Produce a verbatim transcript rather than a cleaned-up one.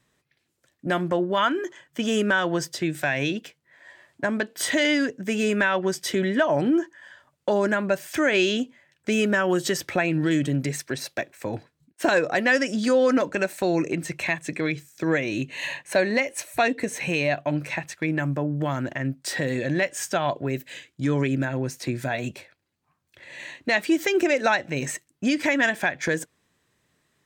Number one, the email was too vague. Number two, the email was too long. Or number three, the email was just plain rude and disrespectful. So I know that you're not going to fall into category three. So let's focus here on category number one and two. And let's start with your email was too vague. Now, if you think of it like this, U K manufacturers